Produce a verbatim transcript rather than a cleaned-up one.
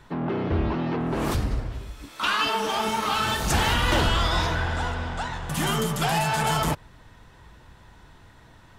I want my town. You better